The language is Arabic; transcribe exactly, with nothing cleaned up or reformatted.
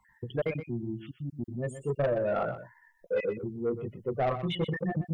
بتلاقي في في ناس كده ما بتعرفيش